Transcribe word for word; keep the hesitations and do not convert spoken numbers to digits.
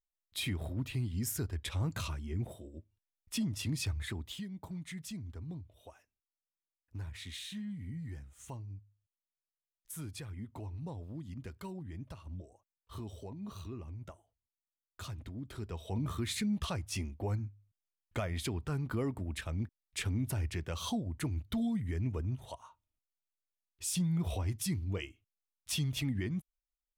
去湖天一色的茶卡盐湖，尽情享受天空之境的梦幻。那是诗与远方。自驾于广袤无垠的高原大漠和黄河廊道，看独特的黄河生态景观，感受丹格尔古城承载着的厚重多元文化，心怀敬畏，倾听原